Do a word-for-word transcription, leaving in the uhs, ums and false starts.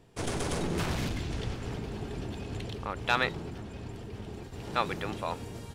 Oh, damn it. That'll be done for.